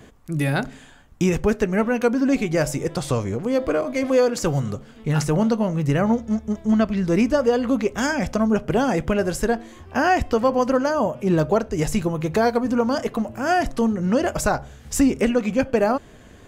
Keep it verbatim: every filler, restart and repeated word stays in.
Ya. Y después terminó el primer capítulo y dije, ya, sí, esto es obvio. Voy a, pero ok, voy a ver el segundo. Y en el segundo como que tiraron un, un, una pildorita de algo que, ah, esto no me lo esperaba. Y después en la tercera, ah, esto va para otro lado. Y en la cuarta, y así, como que cada capítulo más es como, ah, esto no era, o sea, sí, es lo que yo esperaba.